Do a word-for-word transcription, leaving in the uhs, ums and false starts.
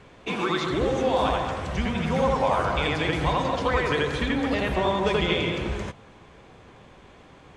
Increase worldwide. Do your part and take public transit to and from the game.